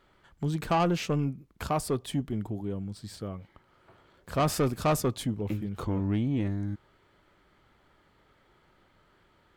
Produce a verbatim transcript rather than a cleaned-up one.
musikalisch schon ein krasser Typ in Korea, muss ich sagen. Krasser, krasser Typ auf jeden Fall. In Korea.